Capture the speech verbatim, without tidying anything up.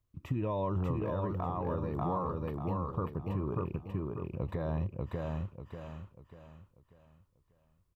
two dollars of every hour they work, they work in perpetuity. Okay, okay, okay, okay, okay.